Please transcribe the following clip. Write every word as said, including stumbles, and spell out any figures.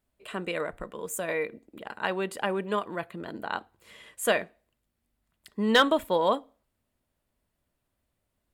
can be irreparable. So yeah, I would I would not recommend that. So number four,